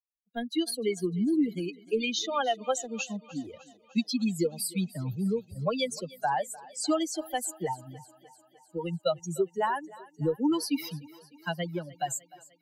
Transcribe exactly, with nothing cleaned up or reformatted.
Peinture sur les zones moulurées et les champs à la brosse à rechantir. Utilisez ensuite un rouleau pour moyenne surface sur les surfaces planes. Pour une porte isoplane, le rouleau suffit. Travaillez en passe